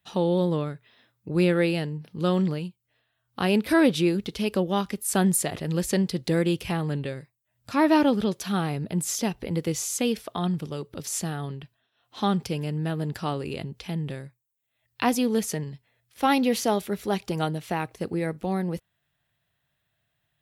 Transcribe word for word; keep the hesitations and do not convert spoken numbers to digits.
whole or weary and lonely, I encourage you to take a walk at sunset and listen to Dirty Calendar. Carve out a little time and step into this safe envelope of sound, haunting and melancholy and tender. As you listen, find yourself reflecting on the fact that we are born with